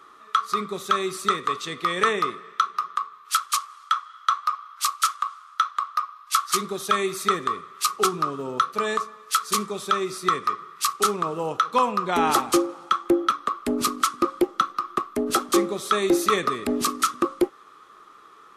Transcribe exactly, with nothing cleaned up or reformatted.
cinco, seis, siete, chequeré. cinco, seis, siete, uno, dos, tres, cinco, seis, siete, uno, dos, conga. cinco, seis, siete.